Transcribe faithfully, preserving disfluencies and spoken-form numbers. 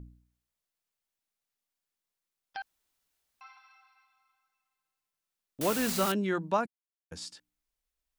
What is on your bucket list?